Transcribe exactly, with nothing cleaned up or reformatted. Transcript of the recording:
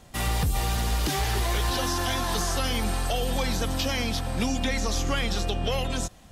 It just ain't the same, always have changed. New days are strange as the world is.